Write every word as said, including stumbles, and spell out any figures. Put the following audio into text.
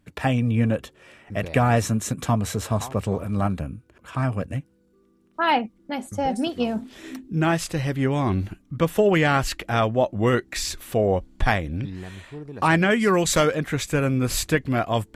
pain unit at yeah. Guy's and St Thomas's Hospital in London. Hi, Whitney. Hi, nice to meet you. Nice to have you on. Before we ask uh, what works for pain, I know you're also interested in the stigma of